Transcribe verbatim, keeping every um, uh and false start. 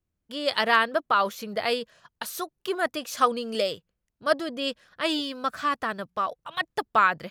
ꯒꯤ ꯑꯔꯥꯟꯕ ꯄꯥꯎꯁꯤꯡꯗ ꯑꯩ ꯑꯁꯨꯛꯀꯤ ꯃꯇꯤꯛ ꯁꯥꯎꯅꯤꯡꯂꯦ ꯃꯗꯨꯗꯤ ꯑꯩ ꯃꯈꯥ ꯇꯥꯅ ꯄꯥꯎ ꯑꯃꯠꯇ ꯄꯥꯗ꯭ꯔꯦ꯫